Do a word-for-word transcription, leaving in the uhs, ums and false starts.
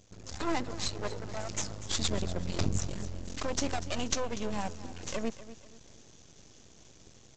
Go ahead. Is she ready for pants? She's ready for pants, yeah. Go ahead, take off any jewelry you have. Every, every